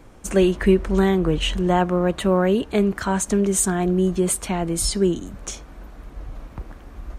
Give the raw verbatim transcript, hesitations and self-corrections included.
equipped language laboratory and custom-designed media studies suite.